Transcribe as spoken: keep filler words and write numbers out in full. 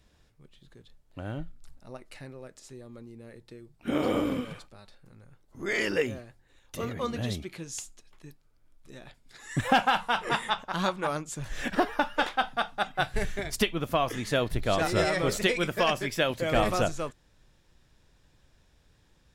which is good. Yeah. I like kind of like to see how Man United do. It's bad. I know. Really? Yeah. Deary only me. Just because. The, yeah. I have no answer. Stick with the Farsley Celtic answer. Yeah, yeah, yeah. Or stick with the Farsley Celtic yeah, answer.